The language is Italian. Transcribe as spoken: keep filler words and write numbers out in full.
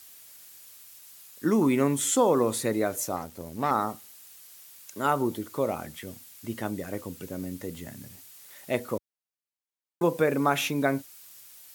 lui non solo si è rialzato, ma ha avuto il coraggio di cambiare completamente genere. Ecco, per Machine Gun